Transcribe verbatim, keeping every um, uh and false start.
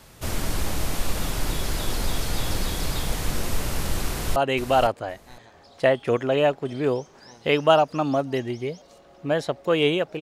बाद एक बार आता है, चाहे चोट लगे या कुछ भी हो, एक बार अपना मत दे दीजिए। मैं सबको यही अपील